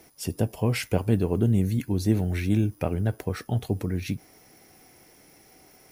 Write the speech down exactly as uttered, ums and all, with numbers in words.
Cette approche permet de redonner vie aux évangiles par une approche anthropologique.